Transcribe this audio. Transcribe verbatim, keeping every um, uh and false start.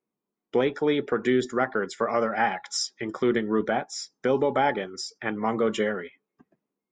Blakely produced records for other acts, including Rubettes, Bilbo Baggins, and Mungo Jerry.